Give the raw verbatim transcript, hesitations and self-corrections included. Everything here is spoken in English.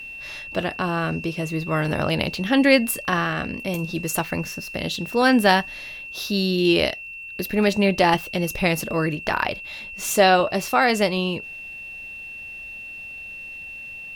But um, because he was born in the early nineteen hundreds um, and he was suffering from Spanish influenza, he was pretty much near death and his parents had already died. So as far as any